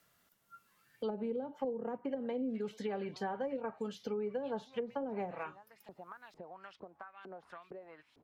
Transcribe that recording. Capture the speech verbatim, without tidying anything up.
La vila fou ràpidament industrialitzada i reconstruïda després de la guerra.